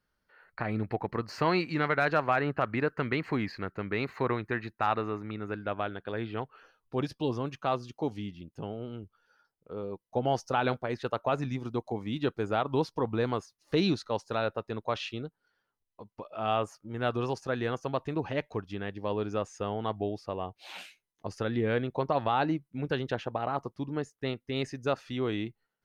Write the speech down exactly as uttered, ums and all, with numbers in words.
caindo um pouco a produção, e, e na verdade a Vale em Itabira também foi isso, né? Também foram interditadas as minas ali da Vale naquela região por explosão de casos de Covid. Então, uh, como a Austrália é um país que já está quase livre do Covid, apesar dos problemas feios que a Austrália está tendo com a China, as mineradoras australianas estão batendo recorde, né, de valorização na bolsa lá australiana, enquanto a Vale, muita gente acha barata tudo, mas tem, tem esse desafio aí